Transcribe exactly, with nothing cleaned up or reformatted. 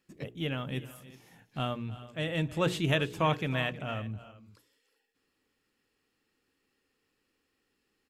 You know, it's, um, and, and plus she had a talk in that, um,